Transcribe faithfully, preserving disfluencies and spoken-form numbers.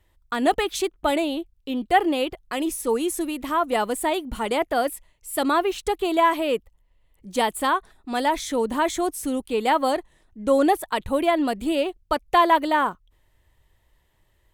अनपेक्षितपणे, इंटरनेट आणि सोयीसुविधा व्यावसायिक भाड्यातच समाविष्ट केल्या आहेत, ज्याचा मला शोधाशोध सुरू केल्यावर दोनच आठवड्यांमध्ये पत्ता लागला.